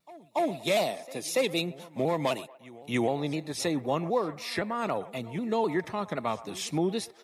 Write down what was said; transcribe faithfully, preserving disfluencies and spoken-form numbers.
Oh, yeah, to saving more money. You only need to say one word, Shimano, and you know you're talking about the smoothest,